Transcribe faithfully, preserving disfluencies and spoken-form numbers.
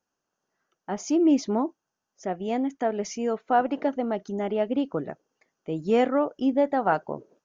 Asimismo, se habían establecido fábricas de maquinaria agrícola, de hierro y de tabaco.